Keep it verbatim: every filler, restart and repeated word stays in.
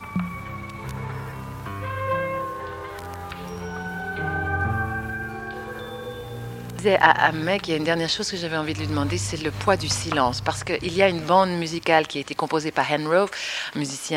À, à Meg, il y a une dernière chose que j'avais envie de lui demander, c'est le poids du silence, parce qu'il y a une bande musicale qui a été composée par Hen Rove, musicien